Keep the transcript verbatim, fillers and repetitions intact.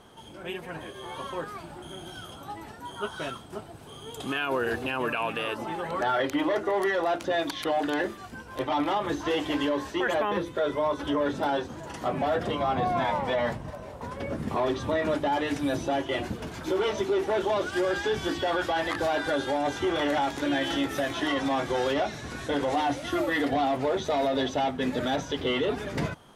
Right in front of it. A horse. Look, Ben. Look. Now we're now we're all dead. Now, if you look over your left-hand shoulder, if I'm not mistaken, you'll see horse that bomb. This Przewalski horse has a marking on his neck there. I'll explain what that is in a second. So basically, Przewalski horses discovered by Nikolai Przewalski later half of the nineteenth century in Mongolia. They're the last true breed of wild horse. All others have been domesticated.